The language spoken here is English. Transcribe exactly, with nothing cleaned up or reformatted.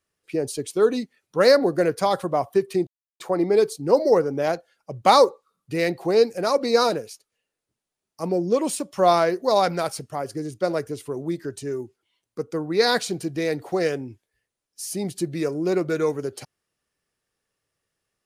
P N six thirty. Bram, we're going to talk for about fifteen, twenty minutes, no more than that, about Dan Quinn. And I'll be honest, I'm a little surprised. Well, I'm not surprised because it's been like this for a week or two, but the reaction to Dan Quinn seems to be a little bit over the top.